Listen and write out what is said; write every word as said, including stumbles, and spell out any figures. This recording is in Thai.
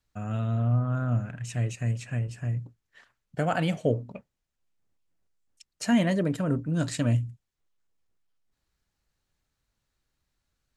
อ่าใช่ใช่ใช่ใช่แปลว่าอันนี้หกใช่น่าจะเป็นแค่มนุษย์เงือกใช่ไหม